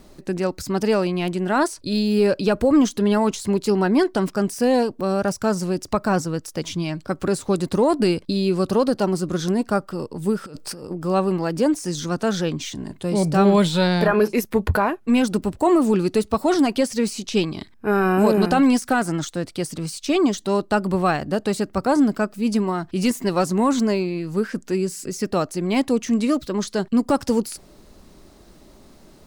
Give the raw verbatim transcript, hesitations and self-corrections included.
Это дело посмотрела я не один раз, и я помню, что меня очень смутил момент, там в конце рассказывается, показывается точнее, как происходят роды, и вот роды там изображены как выход головы младенца из живота женщины. То есть О, там боже! Прямо из, из пупка? Между пупком и вульвой, то есть похоже на кесарево сечение. А-а-а. Вот, но там не сказано, что это кесарево сечение, что так бывает, да, то есть это показано как, видимо, единственный возможный выход из ситуации. Меня это очень удивило, потому что, ну, как-то вот